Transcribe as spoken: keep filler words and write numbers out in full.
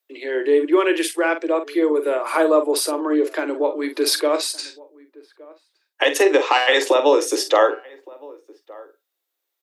here. David, you want to just wrap it up here with a high-level summary of kind of what we've discussed? I'd say the highest level is to start